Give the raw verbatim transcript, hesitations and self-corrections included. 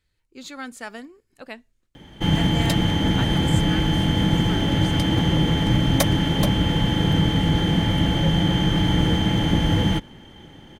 Usually around seven. Okay. And then I have a snack